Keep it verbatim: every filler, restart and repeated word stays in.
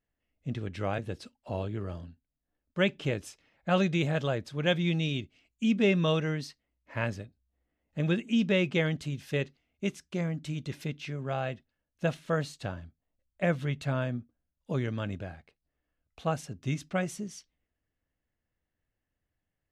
into a drive that's all your own. Brake kits, L E D headlights, whatever you need, eBay Motors has it. And with eBay Guaranteed Fit, it's guaranteed to fit your ride the first time, every time, or your money back. Plus, at these prices,